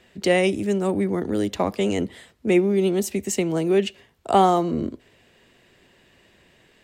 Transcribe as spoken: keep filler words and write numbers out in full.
day, even though we weren't really talking and maybe we didn't even speak the same language. Um,